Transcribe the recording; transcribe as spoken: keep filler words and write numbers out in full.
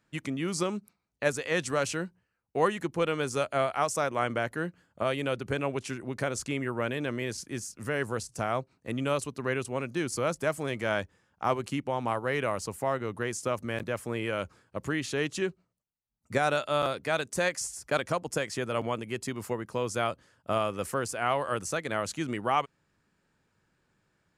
You can use him as an edge rusher, or you could put him as an outside linebacker, uh, you know, depending on what, you're, what kind of scheme you're running. I mean, it's, it's very versatile, and you know that's what the Raiders want to do. So that's definitely a guy I would keep on my radar. So, Fargo, great stuff, man. Definitely uh, appreciate you. Got a uh, got a text, got a couple texts here that I wanted to get to before we close out uh, the first hour, or the second hour, excuse me. Rob.